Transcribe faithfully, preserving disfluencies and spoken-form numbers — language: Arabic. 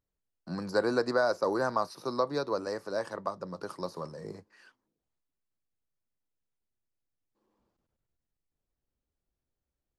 الموتزاريلا دي بقى اسويها مع الصوص الابيض، ولا هي في الاخر بعد ما تخلص، ولا ايه؟